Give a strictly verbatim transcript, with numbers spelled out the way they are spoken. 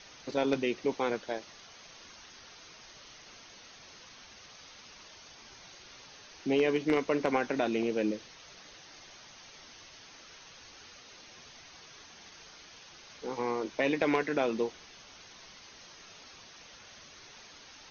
मसाला देख लो कहाँ रखा है। नहीं, अब इसमें अपन टमाटर डालेंगे पहले। हाँ, पहले टमाटर डाल दो।